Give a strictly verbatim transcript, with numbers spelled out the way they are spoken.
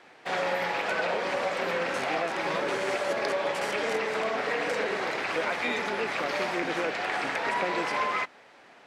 Aquí,